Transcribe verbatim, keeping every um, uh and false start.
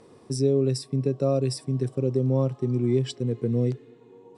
Dumnezeule, Sfinte tare, Sfinte fără de moarte, miluiește-ne pe noi.